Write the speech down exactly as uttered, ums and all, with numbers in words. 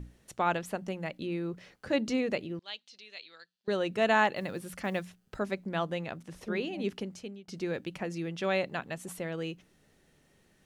spot of something that you could do, that you like to do, that you were really good at. And it was this kind of perfect melding of the three. Mm-hmm. And you've continued to do it because you enjoy it, not necessarily